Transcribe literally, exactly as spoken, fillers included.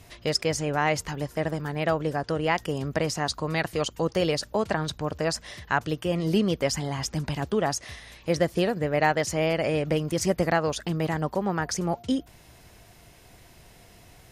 es que se va a establecer de manera obligatoria que empresas, comercios, hoteles o transportes apliquen límites en las temperaturas. Es decir, deberá de ser eh, veintisiete grados en verano como máximo y